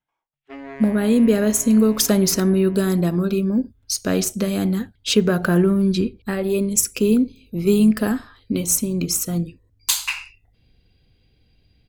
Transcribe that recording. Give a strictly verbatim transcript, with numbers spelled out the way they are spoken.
Mu bayimbi abasinga okusanyusa mu Uganda mulimu Spice Diana, Shiba Kalungi, Alien Skin, Vinka ne Cindy Sanyu.